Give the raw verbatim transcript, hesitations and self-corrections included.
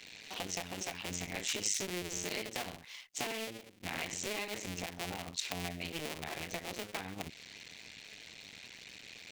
或者或者很想要去试之类这种，在马来西亚跟新加坡那种从来没有马来加过这帮